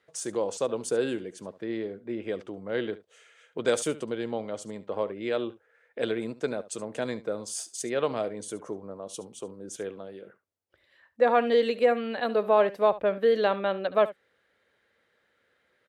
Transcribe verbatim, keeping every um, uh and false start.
i Gaza, de säger ju liksom att det är, det är helt omöjligt. Och dessutom är det många som inte har el eller internet, så de kan inte ens se de här instruktionerna som, som israelerna ger. Det har nyligen ändå varit vapenvila, men varför